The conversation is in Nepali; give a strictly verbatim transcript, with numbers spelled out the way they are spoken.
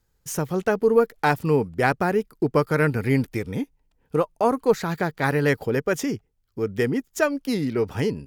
सफलतापूर्वक आफ्नो व्यापारिक उपकरण ऋण तिर्ने र अर्को शाखा कार्यालय खोलेपछि उद्यमी चम्किलो भइन्।